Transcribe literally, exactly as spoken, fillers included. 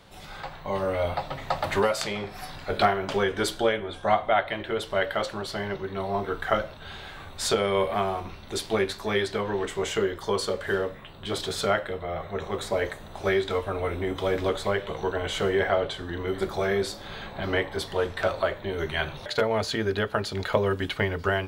are uh, addressing a diamond blade. This blade was brought back into us by a customer saying it would no longer cut. So um, this blade's glazed over, which we'll show you a close-up here in just a sec of uh, what it looks like glazed over and what a new blade looks like, but we're going to show you how to remove the glaze and make this blade cut like new again. Next, I want to see the difference in color between a brand